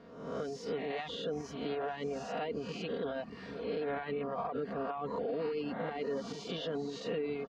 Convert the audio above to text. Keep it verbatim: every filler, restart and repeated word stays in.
and the reactions of the Iranian state, in particular the Iranian Republican Guard Corps, we made a decision to